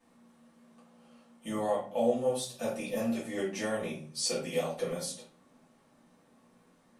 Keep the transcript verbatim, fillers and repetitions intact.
"You are almost at the end of your journey," said the alchemist.